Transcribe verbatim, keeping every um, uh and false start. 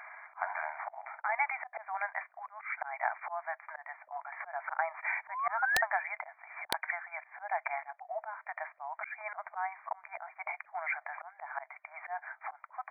Handeln vor. Eine dieser Personen ist Udo Schneider, Vorsitzender des Orgelfördervereins. Seit Jahren engagiert er sich, akquiriert Fördergelder, beobachtet das Baugeschehen und weiß um die architektonische Besonderheit dieser von